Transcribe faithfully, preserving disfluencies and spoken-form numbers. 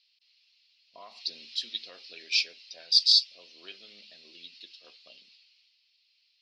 Often, two guitar players share the tasks of rhythm and lead guitar playing.